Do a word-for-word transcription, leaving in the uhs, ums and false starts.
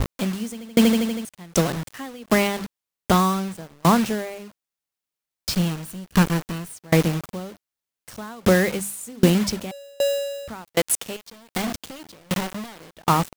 and using things to like Kylie brand, thongs and lingerie. T M Z covered this, writing, quote, Klauber is suing to get profits K J and K J have netted off